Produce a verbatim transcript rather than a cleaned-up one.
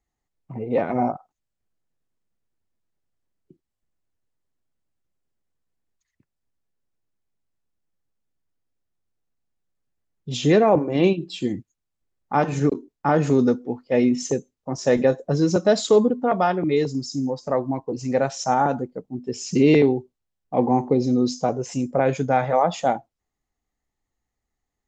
Aí a, geralmente aju- ajuda, porque aí você consegue, a- às vezes até sobre o trabalho mesmo, assim, mostrar alguma coisa engraçada que aconteceu, alguma coisa inusitada assim, para ajudar a relaxar.